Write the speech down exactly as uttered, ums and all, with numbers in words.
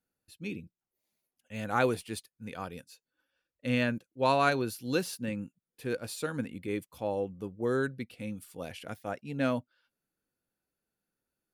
this meeting. And I was just in the audience. And while I was listening to a sermon that you gave called The Word Became Flesh, I thought, you know,